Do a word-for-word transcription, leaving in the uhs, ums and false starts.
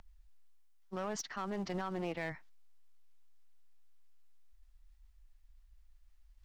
Lowest common denominator.